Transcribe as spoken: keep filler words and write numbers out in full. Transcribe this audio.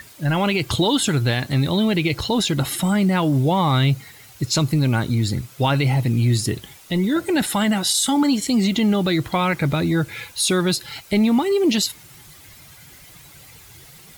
And I want to get closer to that. And the only way to get closer to find out why it's something they're not using, why they haven't used it. And you're going to find out so many things you didn't know about your product, about your service. And you might even just